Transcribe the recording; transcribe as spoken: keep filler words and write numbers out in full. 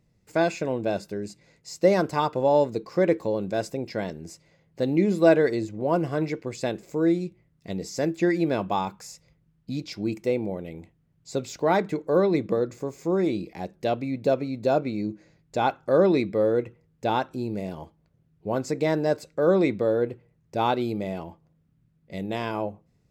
Professional investors stay on top of all of the critical investing trends. The newsletter is one hundred percent free and is sent to your email box each weekday morning. Subscribe to Early Bird for free at w w w dot early bird dot email. Once again, that's early bird dot email. And now,